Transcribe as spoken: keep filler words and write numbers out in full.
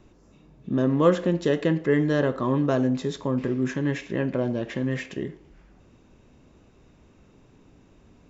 Members can check and print their account balances, contribution history and transaction history.